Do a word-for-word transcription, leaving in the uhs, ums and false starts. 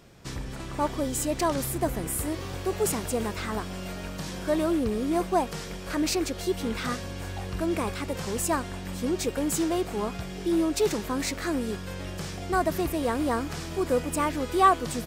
包括一些赵露思的粉丝都不想见到他了。和刘宇宁约会，他们甚至批评他，更改他的头像，停止更新微博，并用这种方式抗议，闹得沸沸扬扬，不得不加入第二部剧。